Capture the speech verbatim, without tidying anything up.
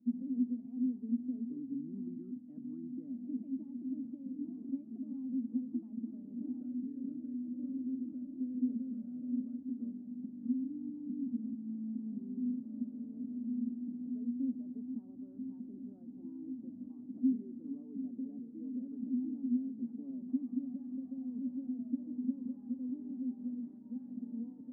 You didn't mention any of these states. There was a new leader every day. It's fantastic for the state, great for the riders, great for bicycling as well. Besides the Olympics, probably the best day I've ever had on a bicycle. Races of this caliber passing through our town is just awesome. Two years in a row, we've had the best field to ever compete on American soil. He's going to set himself up for the win in this race. That was